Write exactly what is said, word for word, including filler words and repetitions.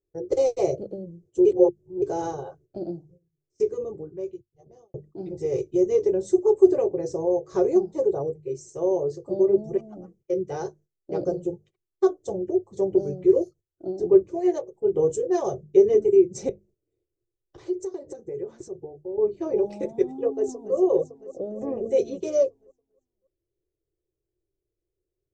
근데 음음. 조리원가 음음. 지금은 뭘 먹이냐면 음. 인제 얘네들은 슈퍼푸드라고 그래서 가루 음. 형태로 나오는 게 있어. 그래서 그거를 물에다가 음. 깬다. 약간 음음. 좀 탑 정도? 그 정도 음. 물기로 음. 그걸 통에다가 그걸 넣어 주면 음. 얘네들이 인제 활짝활짝 내려와서 먹어. 혀 이렇게 내밀어 어. 가지고. 음 근데 어. 이게